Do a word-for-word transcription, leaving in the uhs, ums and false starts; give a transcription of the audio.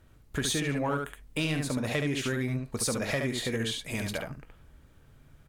precision work and some of the heaviest rigging with some of the heaviest hitters, hands down.